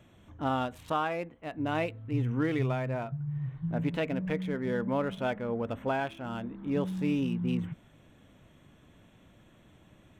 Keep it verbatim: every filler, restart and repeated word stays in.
uh, side at night, these really light up. Uh, if you're taking a picture of your motorcycle with a flash on, you'll see these